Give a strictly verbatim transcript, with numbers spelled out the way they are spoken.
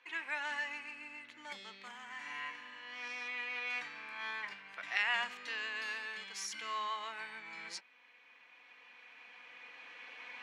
To write lullaby for after the storms.